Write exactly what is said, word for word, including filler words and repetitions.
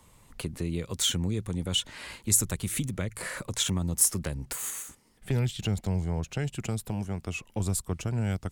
kiedy je otrzymuję, ponieważ jest to taki feedback otrzymany od studentów. Finaliści często mówią o szczęściu, często mówią też o zaskoczeniu. Ja tak